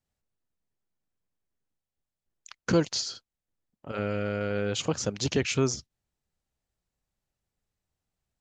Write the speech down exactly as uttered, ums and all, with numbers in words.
Colt. Euh, je crois que ça me dit quelque chose.